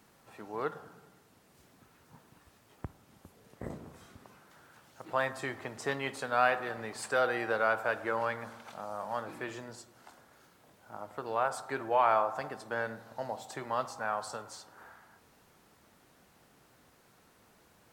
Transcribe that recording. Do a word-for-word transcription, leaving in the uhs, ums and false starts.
if you would. I plan to continue tonight in the study that I've had going uh, on Ephesians uh, for the last good while. I think it's been almost two months now since